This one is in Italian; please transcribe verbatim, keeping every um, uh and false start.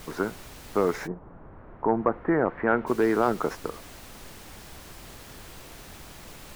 Cos'è? Percy? Combatté a fianco dei Lancaster.